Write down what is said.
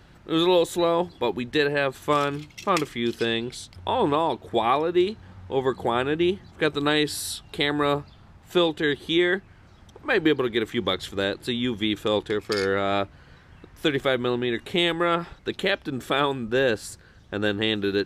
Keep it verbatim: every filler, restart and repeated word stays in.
It was a little slow, but we did have fun. Found a few things. All in all, quality over quantity. We've got the nice camera filter here. Might be able to get a few bucks for that. It's a U V filter for uh, thirty-five millimeter camera. The captain found this and then handed it